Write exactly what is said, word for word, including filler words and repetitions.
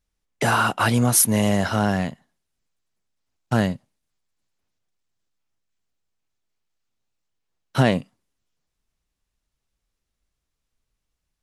いやー、ありますね。はい。はい。はい。